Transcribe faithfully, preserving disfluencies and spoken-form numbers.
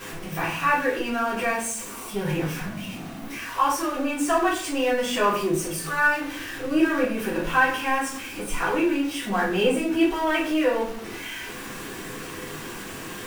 If I have your email address, you'll hear from me. Also, it would mean so much to me on the show if you would subscribe, leave a review for the podcast. It's how we reach more amazing people like you.